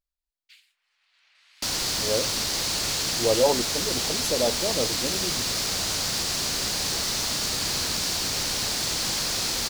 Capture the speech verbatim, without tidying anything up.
Ouais. Ou alors le premier, le premier ça allait à faire, mais j'avais bien aimé du coup.